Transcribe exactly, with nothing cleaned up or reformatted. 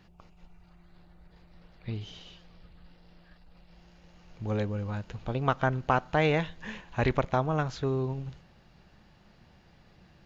Wih. Boleh, boleh banget tuh. Paling makan patai ya. Hari pertama langsung